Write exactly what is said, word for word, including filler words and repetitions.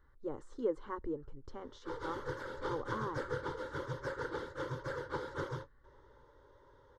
Yes, he is happy and content, she thought. Oh, I...